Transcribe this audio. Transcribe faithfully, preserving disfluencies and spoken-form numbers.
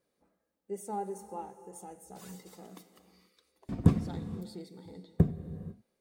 This side is flat, this side's starting to curve. So I'm just using my hand.